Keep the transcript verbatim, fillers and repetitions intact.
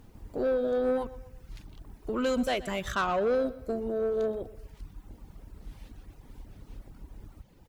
กูกูลืมใส่ใจเขากู